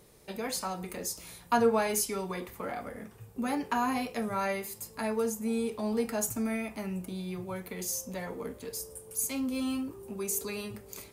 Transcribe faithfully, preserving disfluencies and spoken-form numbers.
yourself, because otherwise you'll wait forever. When I arrived, I was the only customer and the workers there were just singing, whistling.